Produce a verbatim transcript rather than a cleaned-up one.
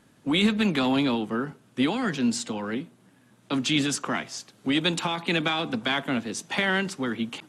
We have been going over the origin story of Jesus Christ. We have been talking about the background of his parents, where he came